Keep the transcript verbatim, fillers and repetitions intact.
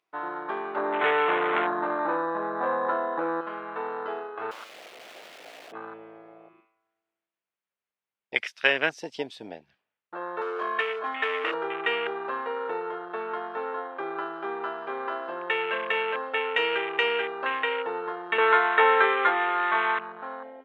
Extrait vingt-septième semaine.